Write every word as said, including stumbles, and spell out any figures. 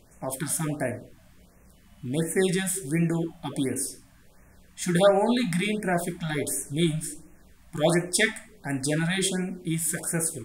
After some time, messages window appears. Should have only green traffic lights, means project check and generation is successful.